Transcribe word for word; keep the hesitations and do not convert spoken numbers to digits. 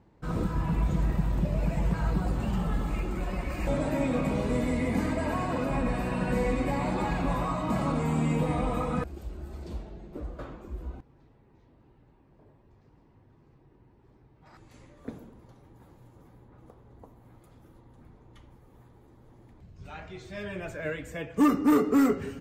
Lucky seven, as Eric said.